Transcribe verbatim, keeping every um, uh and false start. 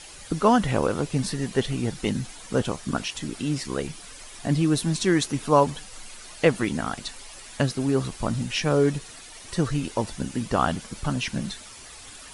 The god, however, considered that he had been let off much too easily, and he was mysteriously flogged every night, as the weals upon him showed, till he ultimately died of the punishment.